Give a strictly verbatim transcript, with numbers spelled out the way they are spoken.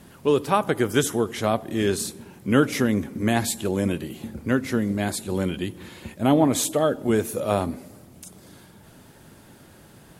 Well, the topic of this workshop is nurturing masculinity, nurturing masculinity. And I want to start with um,